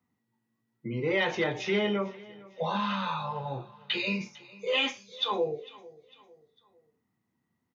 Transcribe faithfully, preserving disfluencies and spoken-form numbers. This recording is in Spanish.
Miré hacia el cielo. ¡Wow! ¿Qué es eso?